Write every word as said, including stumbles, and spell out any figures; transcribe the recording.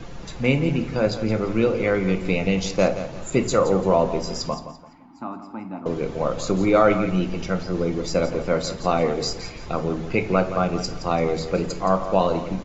Mainly because we have a real area of advantage that fits our overall business model. So I'll explain that a little bit more. So we are unique in terms of the way we're set up with our suppliers. Uh, we pick like-minded suppliers, but it's our quality people